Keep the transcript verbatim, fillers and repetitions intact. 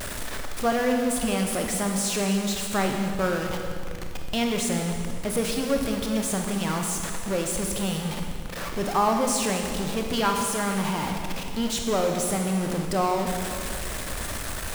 fluttering his hands like some strange, frightened bird. Anderson, as if he were thinking of something else, raised his cane. With all his strength, he hit the officer on the head, each blow descending with a dull,